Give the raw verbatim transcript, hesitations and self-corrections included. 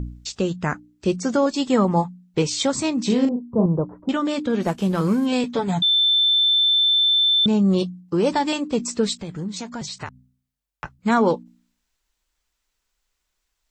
していた鉄道事業も別所線 じゅういってんろくキロメートル だけの運営となった。年に上田電鉄として分社化した。なお、